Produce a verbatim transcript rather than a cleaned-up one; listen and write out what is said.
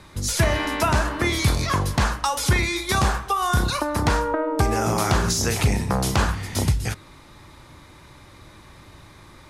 Stand by me, I'll be your fun. You know, I was thinking.